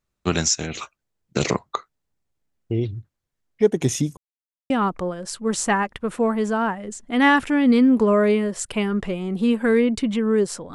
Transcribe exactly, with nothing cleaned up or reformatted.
suelen ser de rock. Sí. Fíjate que sí. Heliopolis were sacked before his eyes, and after an inglorious campaign he hurried to Jerusalem.